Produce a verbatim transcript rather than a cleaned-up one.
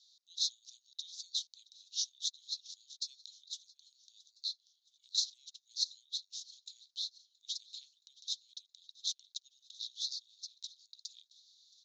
Also, they will do things for people in short-skirted velveteen coats with no buttons, or in sleeved waistcoats and fur caps, which they cannot be persuaded by the respectable orders of society to undertake.